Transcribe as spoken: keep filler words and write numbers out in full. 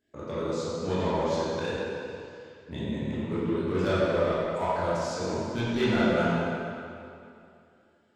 että oli tuossa muutama vuosi sitten. Ja, niin, niin, niin, kyllä tuli, tuli sellainen aika kakeasti silloin. Nyt viime yönä